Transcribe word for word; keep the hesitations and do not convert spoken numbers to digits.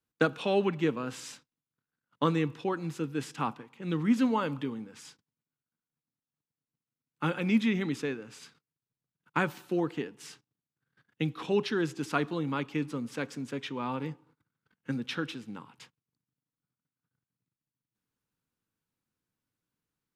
that Paul would give us on the importance of this topic. And the reason why I'm doing this, I, I need you to hear me say this. I have four kids, and culture is discipling my kids on sex and sexuality, and the church is not.